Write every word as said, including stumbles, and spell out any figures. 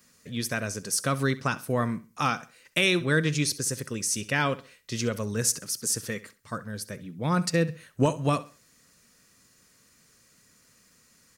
use that as a discovery platform. Uh, A, where did you specifically seek out? Did you have a list of specific partners that you wanted? What, what?